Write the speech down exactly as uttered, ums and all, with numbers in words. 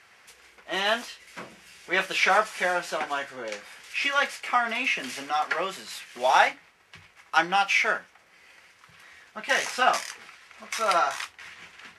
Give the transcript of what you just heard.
And we have the Sharp Carousel Microwave. She likes carnations and not roses. Why? I'm not sure. Okay, so let's uh